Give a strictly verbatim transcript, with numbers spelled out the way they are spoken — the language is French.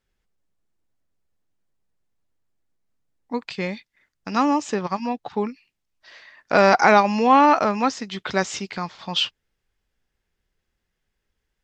Ok. Non, non, c'est vraiment cool. Euh, alors moi, euh, moi c'est du classique, hein, franchement.